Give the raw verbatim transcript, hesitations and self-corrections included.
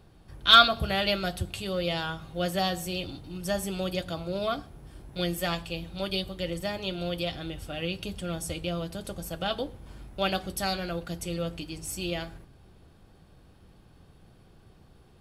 Ama kuna yale matukio ya wazazi, mzazi mmoja kamuua mwenzake, mmoja yuko gerezani, mmoja amefariki. Tunawasaidia watoto kwa sababu wanakutana na ukatili wa kijinsia